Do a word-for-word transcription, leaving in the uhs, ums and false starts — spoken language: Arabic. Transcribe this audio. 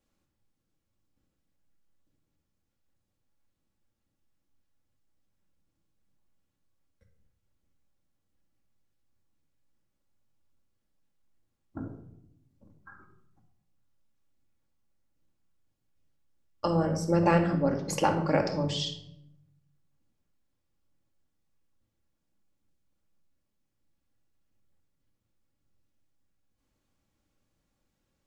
اه انا سمعت عنها برضه بس لا ما قرأتهاش.